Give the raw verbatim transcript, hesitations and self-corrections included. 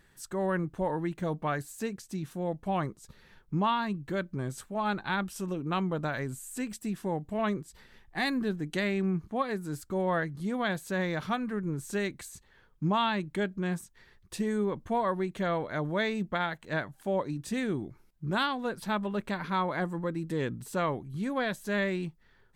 scoring Puerto Rico by sixty-four points. My goodness, what an absolute number that is. sixty-four points. End of the game. What is the score? U S A one hundred six. My goodness. To Puerto Rico away back at forty-two. Now let's have a look at how everybody did. So U S A